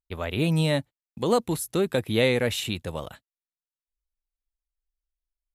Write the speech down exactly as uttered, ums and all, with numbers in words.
и варенье была пустой, как я и рассчитывала.